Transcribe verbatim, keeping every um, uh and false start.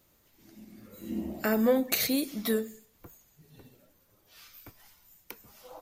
À mon cri de.